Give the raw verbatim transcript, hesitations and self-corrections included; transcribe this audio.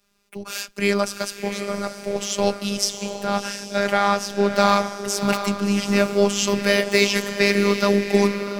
Tu prielaska spoznana posol ispita, razvoda, smrti bližnje osobe, težak perioda u godinu.